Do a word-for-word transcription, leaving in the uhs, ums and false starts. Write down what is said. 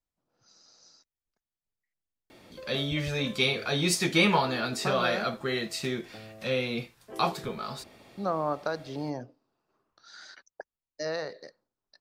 I usually game. I used to game on it until uhum. I upgraded to a optical mouse. Não, tadinha. É,